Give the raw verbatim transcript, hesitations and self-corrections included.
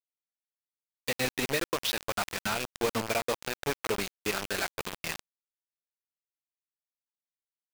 En el primer Consejo Nacional fue nombrado jefe provincial de la Coruña.